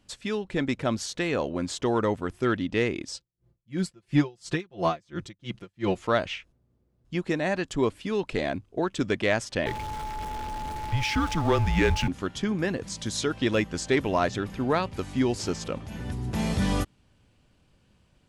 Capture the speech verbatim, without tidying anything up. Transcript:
Fuel can become stale when stored over thirty days. Use the fuel stabilizer to keep the fuel fresh. You can add it to a fuel can or to the gas tank. Be sure to run the engine for two minutes to circulate the stabilizer throughout the fuel system.